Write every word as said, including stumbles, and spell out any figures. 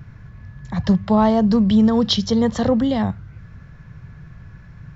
а тупая дубина учительница рубля